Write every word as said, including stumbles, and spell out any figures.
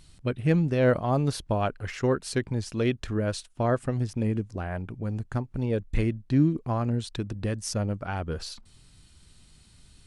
But him there on the spot a short sickness laid to rest far from his native land, when the company had paid due honours to the dead son of Abas.